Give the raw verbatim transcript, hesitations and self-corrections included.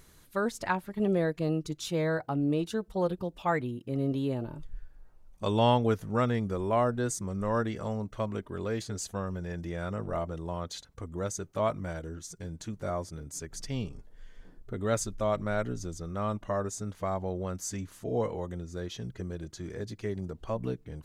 first African American to chair a major political party in Indiana. Along with running the largest minority-owned public relations firm in Indiana, Robin launched Progressive Thought Matters in two thousand sixteen. Progressive Thought Matters is a nonpartisan five oh one c four organization committed to educating the public and